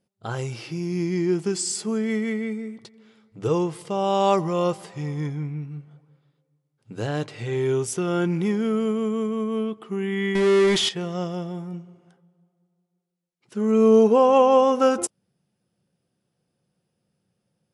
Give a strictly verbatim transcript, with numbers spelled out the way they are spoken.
I hear the sweet, though far off hymn that hails a new creation. Through all the